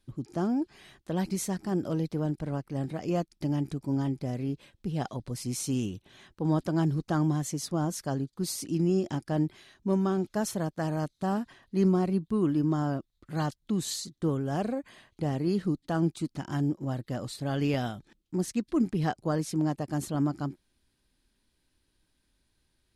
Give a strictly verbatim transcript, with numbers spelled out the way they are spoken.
hutang telah disahkan oleh Dewan Perwakilan Rakyat dengan dukungan dari pihak oposisi. Pemotongan hutang mahasiswa sekaligus ini akan memangkas rata-rata lima ribu lima ratus dolar dari hutang jutaan warga Australia. Meskipun pihak koalisi mengatakan selama kampanye